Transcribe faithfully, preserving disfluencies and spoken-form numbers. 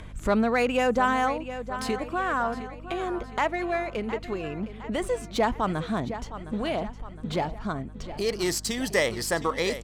From the radio dial, the radio dial to the cloud, to the cloud and everywhere in between. This is Jeff on the Hunt with Jeff Hunt. It is Tuesday, December eighth,